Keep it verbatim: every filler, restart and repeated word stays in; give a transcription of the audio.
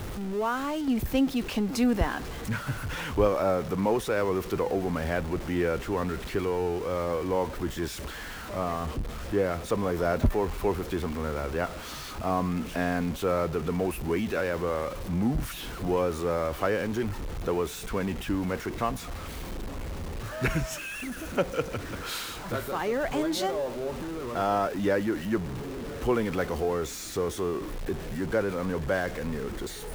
why you think you can do that? Well, uh, the most I ever lifted over my head would be a two hundred kilo uh, log, which is, uh, yeah, something like that, four fifty, something like that, yeah. Um, and uh, the, the most weight I ever moved was a fire engine. That was twenty-two metric tons. A fire engine? Uh, yeah, you, you're pulling it like a horse, so so it, you got it on your back and you just